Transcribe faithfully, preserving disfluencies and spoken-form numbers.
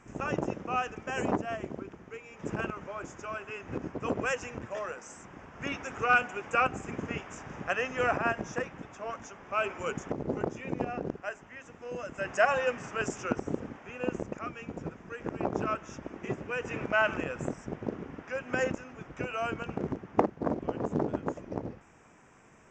Excited by the merry day, with ringing tenor voice join in the wedding chorus. Beat the ground with dancing feet, and in your hand shake the torch of pine wood. Virginia, as beautiful as Idalium's mistress, Venus coming to the Phrygian judge his wedding manliest. Good maiden with good omen,